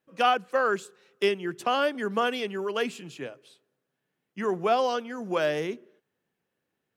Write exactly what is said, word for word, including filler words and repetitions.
God first in your time, your money, and your relationships, you're well on your way